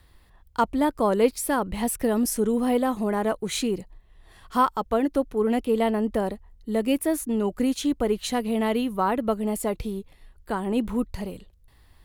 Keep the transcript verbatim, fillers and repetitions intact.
आपला कॉलेजचा अभ्यासक्रम सुरू व्हायला होणारा उशीर हा आपण तो पूर्ण केल्यानंतर लगेचच नोकरीची परीक्षा घेणारी वाट बघण्यासाठी कारणीभूत ठरेल.